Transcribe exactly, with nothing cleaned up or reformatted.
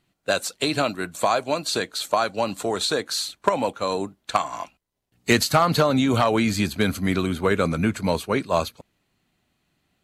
That's eight hundred, five one six, five one four six, promo code TOM. It's Tom telling you how easy it's been for me to lose weight on the Nutrimost weight loss plan.